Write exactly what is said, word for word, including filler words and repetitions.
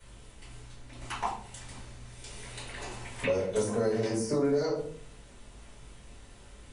But let's go ahead and suit it up.